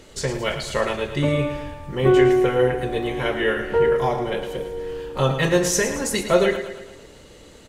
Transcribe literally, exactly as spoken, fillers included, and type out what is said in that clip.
Same way, start on a D, major third, and then you have your, your augmented fifth. Um, and then same as the other